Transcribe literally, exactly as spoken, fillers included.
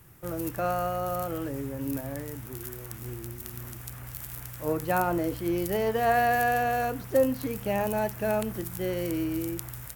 Melancholy and married will be. Oh Johnny, she's at absence, she cannot come today.